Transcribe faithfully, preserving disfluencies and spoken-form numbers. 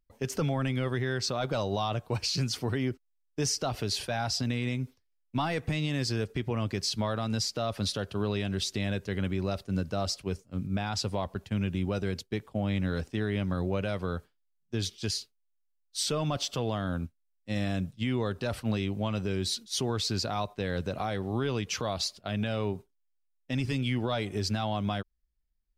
It's the morning over here, so I've got a lot of questions for you. This stuff is fascinating. My opinion is that if people don't get smart on this stuff and start to really understand it, they're going to be left in the dust with a massive opportunity, whether it's Bitcoin or Ethereum or whatever. There's just so much to learn. And you are definitely one of those sources out there that I really trust. I know anything you write is now on my